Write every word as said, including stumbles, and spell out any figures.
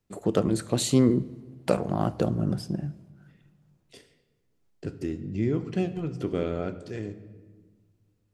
くことは難しいんだろうなって思いますね。だってニューヨーク・タイムズとかあって、